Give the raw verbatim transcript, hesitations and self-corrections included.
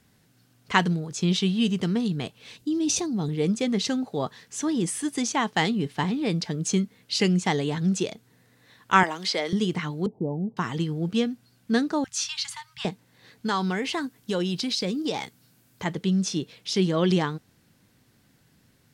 他的母亲是玉帝的妹妹，因为向往人间的生活，所以私自下凡与凡人成亲，生下了杨戬。二郎神力大无穷，法力无边，能够七十三变，脑门上有一只神眼，他的兵器是由两